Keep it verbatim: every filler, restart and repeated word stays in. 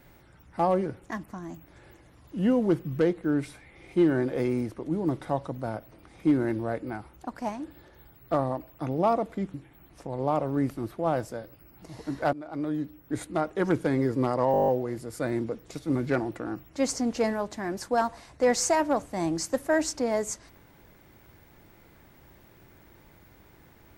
How are you? I'm fine. You're with Baker's Hearing Aids, but we want to talk about hearing right now. Okay. Uh, a lot of people, for a lot of reasons. Why is that? I, I know you, it's not, everything is not always the same, but just in a general term. Just in general terms. Well, there are several things. The first is